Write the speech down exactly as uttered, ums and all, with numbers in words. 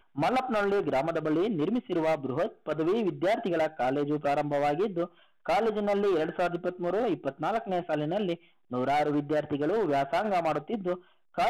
ಮಲ್ಲಪ್ಪನಹಳ್ಳಿ ಗ್ರಾಮದ ಬಳಿ ನಿರ್ಮಿಸಿರುವ ಬೃಹತ್ ಪದವಿ ವಿದ್ಯಾರ್ಥಿಗಳ ಕಾಲೇಜು ಪ್ರಾರಂಭವಾಗಿದ್ದು, ಕಾಲೇಜಿನಲ್ಲಿ ಎರಡ್ ಸಾವಿರದ ಇಪ್ಪತ್ತ್ ಮೂರು ಇಪ್ಪತ್ನಾಲ್ಕನೇ ಸಾಲಿನಲ್ಲಿ ನೂರಾರು ವಿದ್ಯಾರ್ಥಿಗಳು ವ್ಯಾಸಂಗ ಮಾಡುತ್ತಿದ್ದು,